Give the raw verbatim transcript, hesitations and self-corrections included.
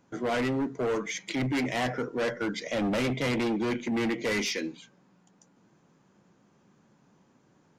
writing reports, keeping accurate records, and maintaining good communications.